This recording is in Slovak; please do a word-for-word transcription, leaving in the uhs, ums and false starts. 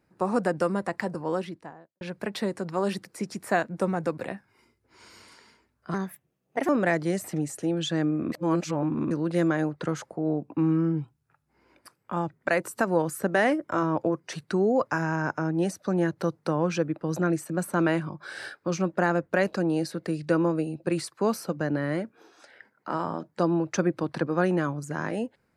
pohoda doma taká dôležitá? Že prečo je to dôležité cítiť sa doma dobre? A v prvom rade si myslím, že možno ľudia majú trošku mm, predstavu o sebe určitú a nesplňa to to, že by poznali seba samého. Možno práve preto nie sú tých domovy prispôsobené tomu, čo by potrebovali naozaj.